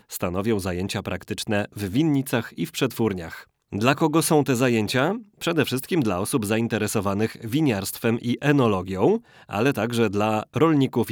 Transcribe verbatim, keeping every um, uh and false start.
stanowią zajęcia praktyczne w winnicach i w przetwórniach. Dla kogo są te zajęcia? Przede wszystkim dla osób zainteresowanych winiarstwem i enologią, ale także dla rolników